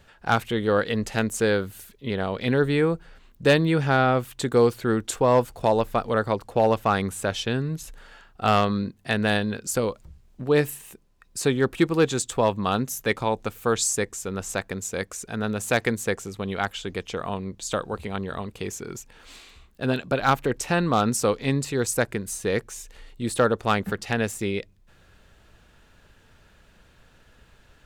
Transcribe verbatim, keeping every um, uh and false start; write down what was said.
after your intensive, you know, interview, then you have to go through twelve qualify what are called qualifying sessions. Um, and then so with so your pupillage is twelve months. They call it the first six and the second six. And then the second six is when you actually get your own, start working on your own cases. And then, but after ten months, so into your second six, you start applying for Tennessee.